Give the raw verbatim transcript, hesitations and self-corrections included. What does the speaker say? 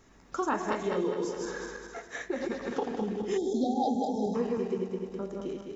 Cause I've had yellows. Yeah, exactly. Very irritating. I'll take it.